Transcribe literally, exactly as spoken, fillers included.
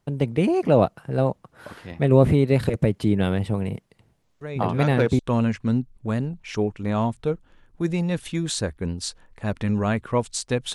ตอนเด็กๆแล้วอะแล้วโอเคไม่รู้ว่าพี่ได้เคยไปจีนมาไหมช่วงนี้อ๋อ Raiders ไม่นานปี astonishment when, shortly after, within a few seconds, Captain Rycroft steps